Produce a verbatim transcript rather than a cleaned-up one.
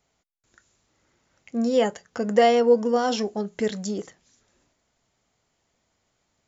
нет когда я его глажу он пердит